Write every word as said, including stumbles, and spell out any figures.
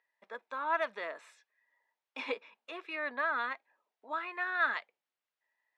the thought of this. If you're not, why not?